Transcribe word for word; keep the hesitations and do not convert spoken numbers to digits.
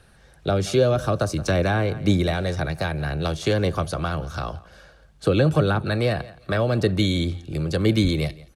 เราเชื่อว่าเขาตัดสินใจได้ดีแล้วในสถานการณ์นั้นเราเชื่อในความสามารถของเขาส่วนเรื่องผลลัพธ์นั้นเนี่ยแม้ว่ามันจะดีหรือมันจะไม่ดีเนี่ย